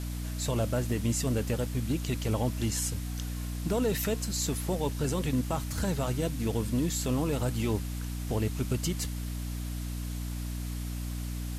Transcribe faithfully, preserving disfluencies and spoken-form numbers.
sur la base des missions d'intérêt public qu'elles remplissent. Dans les faits, ce fonds représente une part très variable du revenu selon les radios. Pour les plus petites,